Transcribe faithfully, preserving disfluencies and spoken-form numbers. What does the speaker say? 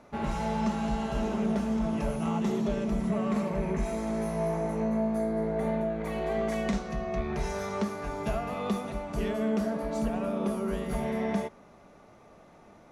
You're not even close. And though you're stuttering,